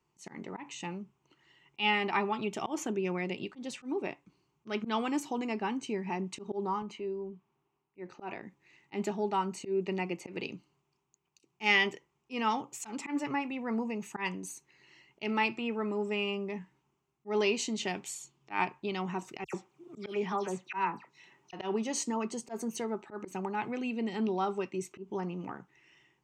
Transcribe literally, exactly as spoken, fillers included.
certain direction. And I want you to also be aware that you can just remove it. Like, no one is holding a gun to your head to hold on to your clutter and to hold on to the negativity. And, you know, sometimes it might be removing friends. It might be removing relationships that, you know, have, have really held us back. That we just know it just doesn't serve a purpose and we're not really even in love with these people anymore.